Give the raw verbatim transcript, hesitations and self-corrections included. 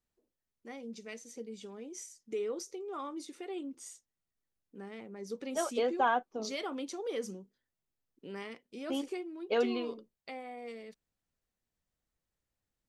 né? Em diversas religiões, Deus tem nomes diferentes, né? Mas o Não, princípio exato. geralmente é o mesmo, né? E eu Sim, fiquei eu muito li. é,